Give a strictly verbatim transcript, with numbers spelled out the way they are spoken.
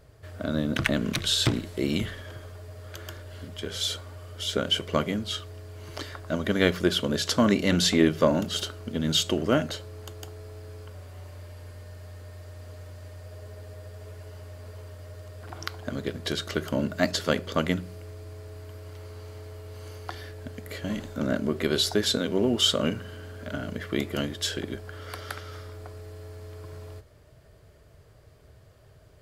and then M C E, just search for plugins, and we're going to go for this one, this Tiny M C E Advanced. We're going to install that. And we're going to just click on Activate Plugin. Okay, and that will give us this, and it will also, um, if we go to